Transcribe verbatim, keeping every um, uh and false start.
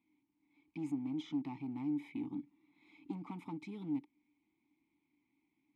Diesen Menschen da hineinführen, ihn konfrontieren mit